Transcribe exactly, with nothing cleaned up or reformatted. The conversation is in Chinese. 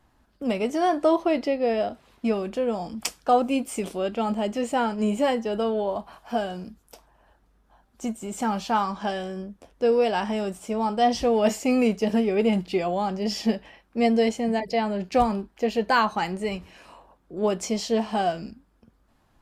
每个阶段都会这个有这种高低起伏的状态，就像你现在觉得我很积极向上，很对未来很有期望，但是我心里觉得有一点绝望，就是面对现在这样的状就是大环境，我其实很